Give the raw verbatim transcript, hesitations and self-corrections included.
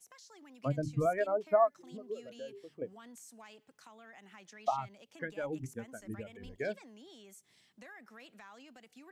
especially when you get into skincare, clean beauty, one swipe, color, and hydration. It can get expensive, right? And I mean, even these, they're a great value, but if you were